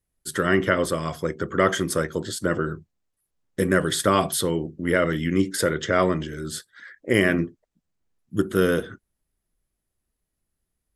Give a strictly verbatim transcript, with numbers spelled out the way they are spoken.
drying cows off. Like the production cycle just never, it never stops. So we have a unique set of challenges. And with the